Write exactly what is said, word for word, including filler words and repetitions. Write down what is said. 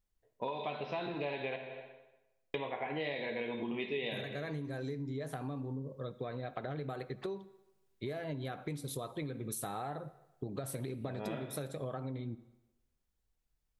Oh, pantesan gara-gara sama kakaknya ya, gara-gara ngebunuh itu ya. Gara-gara ninggalin dia sama bunuh orang tuanya. Padahal di balik itu dia nyiapin sesuatu yang lebih besar, tugas yang diemban itu lebih besar, seorang ini